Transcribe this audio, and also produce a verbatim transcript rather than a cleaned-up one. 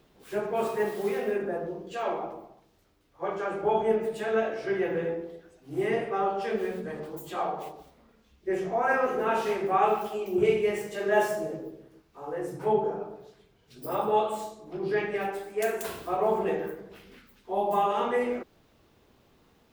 że postępujemy według ciała. Chociaż bowiem w ciele żyjemy, nie walczymy według ciała. Gdyż oręż naszej walki nie jest cielesny, ale z Boga. Ma moc burzenia twierdz warownych. Obalamy